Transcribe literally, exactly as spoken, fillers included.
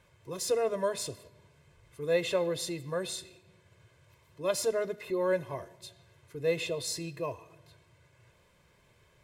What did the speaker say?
Blessed are the merciful, for they shall receive mercy. Blessed are the pure in heart, for they shall see God.